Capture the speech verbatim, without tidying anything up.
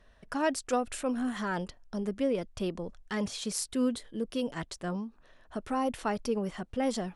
The cards dropped from her hand on the billiard table, and she stood looking at them, her pride fighting with her pleasure.